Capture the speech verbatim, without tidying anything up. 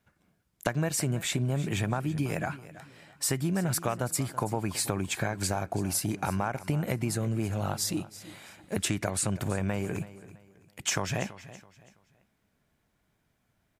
Takmer si nevšimnem, že ma vydiera. Sedíme na skladacích kovových stoličkách v zákulisí a Martin Edison vyhlási: Čítal som tvoje maily. Čože?